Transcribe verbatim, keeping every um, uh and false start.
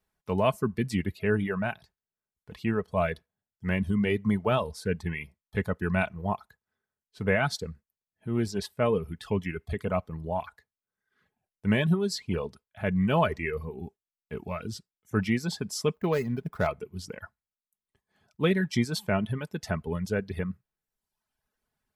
The law forbids you to carry your mat." But he replied, "The man who made me well said to me, 'Pick up your mat and walk.'" So they asked him, "Who is this fellow who told you to pick it up and walk?" The man who was healed had no idea who it was, for Jesus had slipped away into the crowd that was there. Later, Jesus found him at the temple and said to him,